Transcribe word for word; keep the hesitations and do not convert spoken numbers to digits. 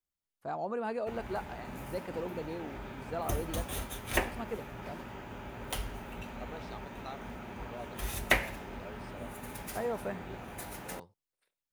فعمري ما هاجي اقول لك لا، يعني ازاي الكتالوج ده جه وازاي العربيه دي جت، مفيش حاجه اسمها كده، فاهم؟ طب ماشي، عملت تعرف الموضوع ده في الاول الصراحه. ايوه فاهم. اه.